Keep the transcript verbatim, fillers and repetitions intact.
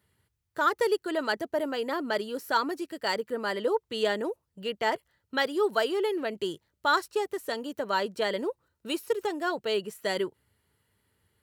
కాథలిక్కుల మతపరమైన మరియు సామాజిక కార్యక్రమాలలో పియానో, గిటార్ మరియు వయోలిన్ వంటి పాశ్చాత్య సంగీత వాయిద్యాలను విస్తృతంగా ఉపయోగిస్తారు.